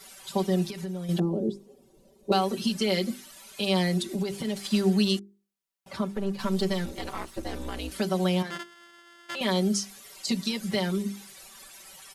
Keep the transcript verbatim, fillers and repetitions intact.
told him, give the million dollars. Well, he did. And within a few weeks, the company come to them and offer them money for the land and to give them